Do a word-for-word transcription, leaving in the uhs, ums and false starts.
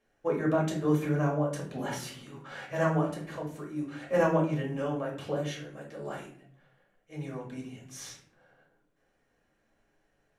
what you're about to go through, and I want to bless you, and I want to comfort you, and I want you to know my pleasure, my delight in your obedience.